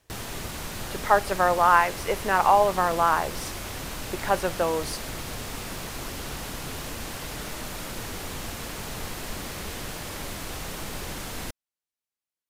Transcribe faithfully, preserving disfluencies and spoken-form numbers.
to parts of our lives, if not all of our lives, because of those